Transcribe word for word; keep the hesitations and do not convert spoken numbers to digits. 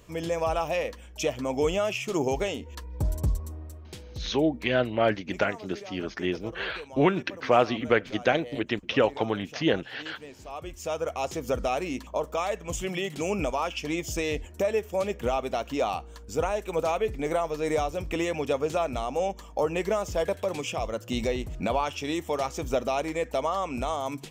मिलने वाला है। चहमगोइयां शुरू हो गई। So gern mal die Gedanken des Tieres lesen und quasi über Gedanken mit dem Tier auch kommunizieren. साबिक सदर आसिफ जरदारी और कायद मुस्लिम लीग नून नवाज शरीफ से टेलीफोनिक राबिता किया। ज़राए के मुताबिक निगरान वज़ीर आज़म के लिए मुजव्वज़ा नामों और निगरान सेटअप पर मुशावरत की गई। नवाज शरीफ और आसिफ जरदारी ने तमाम नाम